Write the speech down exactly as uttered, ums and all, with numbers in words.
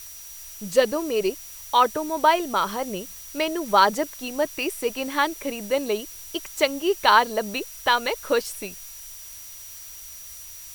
ਜਦੋਂ ਮੇਰੇ ਆਟੋਮੋਬਾਈਲ ਮਾਹਰ ਨੇ ਮੈਨੂੰ ਵਾਜਬ ਕੀਮਤ 'ਤੇ ਸੈਕਿੰਡ ਹੈਂਡ ਖ਼ਰੀਦਣ ਲਈ ਇੱਕ ਚੰਗੀ ਕਾਰ ਲੱਭੀ ਤਾਂ ਮੈਂ ਖੁਸ਼ ਸੀ।